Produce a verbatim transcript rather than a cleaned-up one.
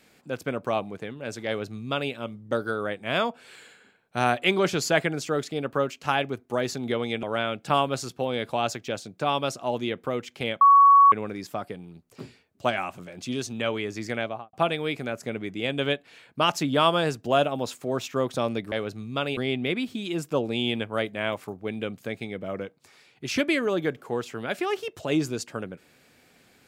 That's been a problem with him as a guy who has money on Berger right now. Uh, English is second in strokes gained approach, tied with Bryson going into the round. Thomas is pulling a classic Justin Thomas. All the approach can't in one of these fucking playoff events. You just know he is. He's going to have a hot putting week, and that's going to be the end of it. Matsuyama has bled almost four strokes on the green. It was money green. Maybe he is the lean right now for Wyndham, thinking about it. It should be a really good course for him. I feel like he plays this tournament.